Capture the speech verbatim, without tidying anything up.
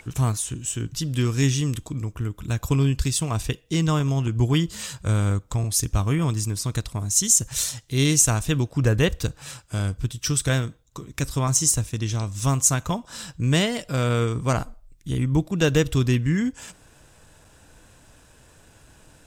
enfin ce, ce type de régime, donc le, la chrononutrition a fait énormément de bruit euh, quand c'est paru en dix-neuf cent quatre-vingt-six et ça a fait beaucoup d'adeptes. Euh, petite chose quand même, quatre-vingt-six ça fait déjà vingt-cinq ans, mais euh, voilà, il y a eu beaucoup d'adeptes au début.